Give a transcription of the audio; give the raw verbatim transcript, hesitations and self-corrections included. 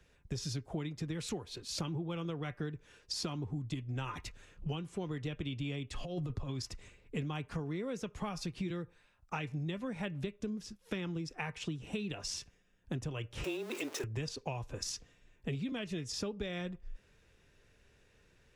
This is according to their sources, some who went on the record, some who did not. One former deputy D A told the Post, "In my career as a prosecutor, I've never had victims' families actually hate us until I came into this office." And you imagine it's so bad.